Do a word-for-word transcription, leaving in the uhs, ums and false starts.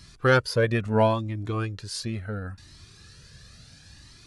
Perhaps I did wrong in going to see her.